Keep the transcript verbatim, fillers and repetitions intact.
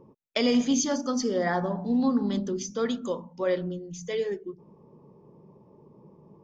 El edificio es considerado un monumento histórico por el Ministerio de Cultura.